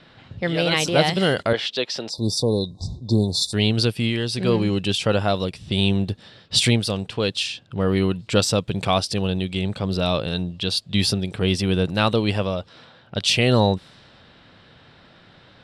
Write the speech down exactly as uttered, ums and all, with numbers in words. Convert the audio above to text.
your yeah, main that's, idea. That's been our, our shtick since we started doing streams a few years ago. Mm-hmm. We would just try to have like themed streams on Twitch where we would dress up in costume when a new game comes out and just do something crazy with it. Now that we have a, a channel